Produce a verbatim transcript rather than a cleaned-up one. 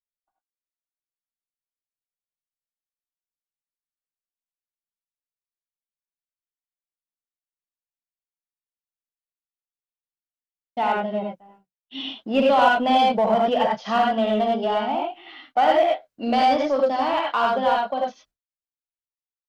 Charger रहता है। ये तो आपने बहुत ही अच्छा निर्णय लिया है, पर मैंने सोचा है अगर आपको